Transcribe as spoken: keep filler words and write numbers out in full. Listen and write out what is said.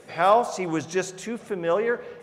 house. He was just too familiar.